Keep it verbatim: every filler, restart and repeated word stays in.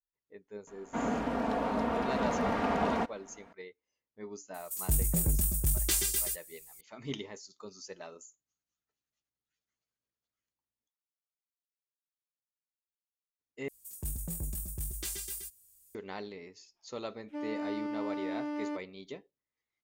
Entonces, es la razón por la cual siempre me gusta más el calorcito para que les vaya bien a mi familia sus- con sus helados. Eh, Opcionales, solamente hay una variedad que es vainilla